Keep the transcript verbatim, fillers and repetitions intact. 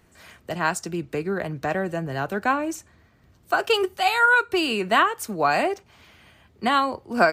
that has to be bigger and better than the other guys? Fucking therapy, that's what. Now, look,